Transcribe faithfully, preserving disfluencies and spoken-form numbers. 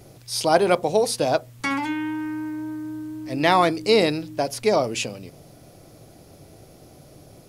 slide it up a whole step, and now I'm in that scale I was showing you.